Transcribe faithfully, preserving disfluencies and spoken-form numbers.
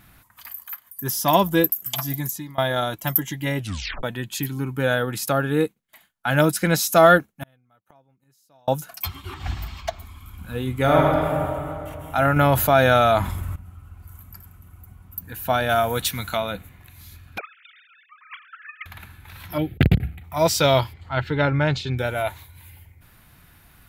this solved it. As you can see, my uh, temperature gauge, I did cheat a little bit. I already started it. I know it's gonna start, and my problem is solved. There you go. I don't know if I uh if I uh whatchamacallit. Oh, also I forgot to mention that uh